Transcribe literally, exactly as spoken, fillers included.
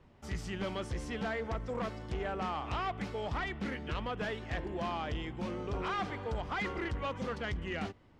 සිසිලම සිසිලයි වතුරත් කියලා ආපිකෝ හයිබ්‍රිඩ් නමදයි ඇහුවා ඒගොල්ලෝ ආපිකෝ හයිබ්‍රිඩ් වතුර ටැංකිය